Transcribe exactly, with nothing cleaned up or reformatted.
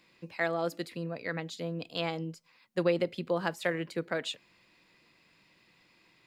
parallels between what you're mentioning and the way that people have started to approach